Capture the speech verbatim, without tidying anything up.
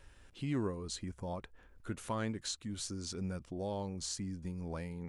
Heroes, he thought, could find excuses in that long, seething lane.